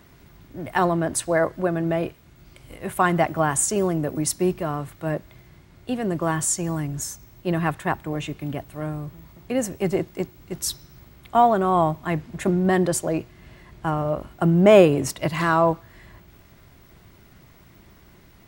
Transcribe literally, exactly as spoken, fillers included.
elements where women may find that glass ceiling that we speak of, but even the glass ceilings, you know, have trapdoors you can get through. It is, it, it, it, it's, all in all, I'm tremendously uh, amazed at how